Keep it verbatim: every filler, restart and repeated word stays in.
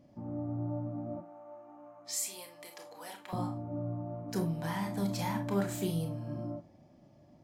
Siente tu cuerpo tumbado ya por fin.